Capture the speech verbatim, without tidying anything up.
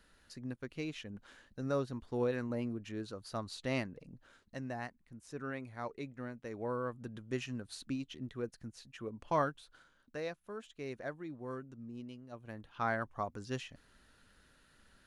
signification than those employed in languages of some standing, and that, considering how ignorant they were of the division of speech into its constituent parts, they at first gave every word the meaning of an entire proposition.